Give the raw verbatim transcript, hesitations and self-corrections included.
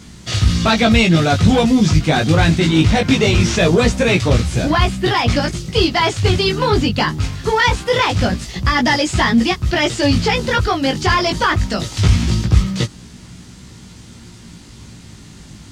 Paga meno la tua musica durante gli Happy Days West Records. West Records ti veste di musica. West Records ad Alessandria presso il centro commerciale Pacto.